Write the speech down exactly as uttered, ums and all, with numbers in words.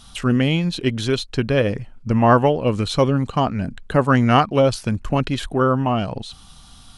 Its remains exist today, the marvel of the southern continent, covering not less than twenty square miles.